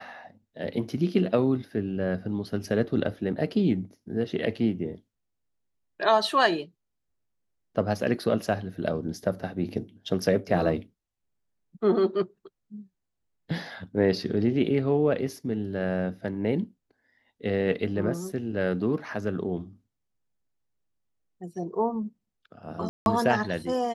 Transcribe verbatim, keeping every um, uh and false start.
آآ أنتِ ليكِ الأول في ال في المسلسلات والأفلام أكيد، ده شيء أكيد يعني. آه شوية. طب هاسألِك سؤال سهل في الأول نستفتح بيه كده عشان صعبتِ إمم. عليّا. ماشي، قولي لي إيه هو اسم الفنان آآ اللي اهم. مثّل دور حزلقوم؟ حزلقوم؟ آه، أظن آه أنا سهلة دي. عارفاه.